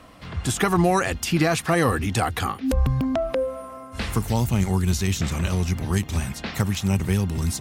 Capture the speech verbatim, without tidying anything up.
Discover more at t priority dot com. For qualifying organizations on eligible rate plans, coverage not available in